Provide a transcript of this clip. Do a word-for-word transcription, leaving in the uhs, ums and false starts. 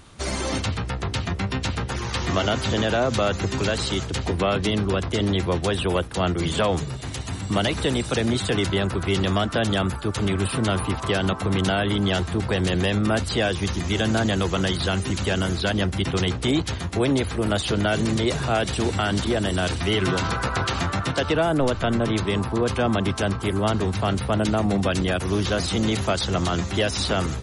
Manatrika ny arahaba topoko lahy sy topoko vavy ny lohatenin'ny vaovao izao atoandro izao. Manaikitra ny Praiminisitra lehibe an-gouvernemanta ny amin'ny ny rosona ny fifidiana kominaly ny antoko M M M tsy azo itivirana ny anaovana izany fifidianana izany amin'ny taona ity hoy ny Front National ny Hajo Andriana Enarvelo. Tanterahana ao Antananarivo renivohitra mandritra ny telo andro ny fanofanana momba ny aroloza sy ny fahasalaman'ny mpiasa.